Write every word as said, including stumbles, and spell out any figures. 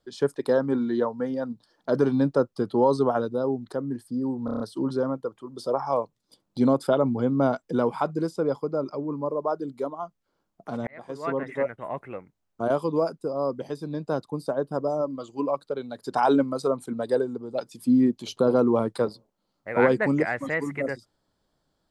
شيفت كامل يوميا، قادر ان انت تتواظب على ده ومكمل فيه ومسؤول زي ما انت بتقول. بصراحة دي نقط فعلا مهمة لو حد لسه بياخدها لأول مرة بعد الجامعة. انا هياخد بحس وقت برضه عشان نتأقلم. هياخد وقت، اه بحيث ان انت هتكون ساعتها بقى مشغول اكتر انك تتعلم مثلا في المجال اللي بدأت فيه تشتغل بالظبط، وهكذا. هيبقى هو هيكون عندك لسه أساس مشغول كده، بس.